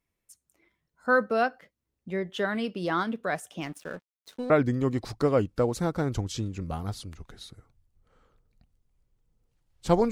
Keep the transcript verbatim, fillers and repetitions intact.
Her book, Your Journey Beyond Breast Cancer. 할 능력이 국가가 있다고 생각하는 정치인이 좀 많았으면 좋겠어요. 자본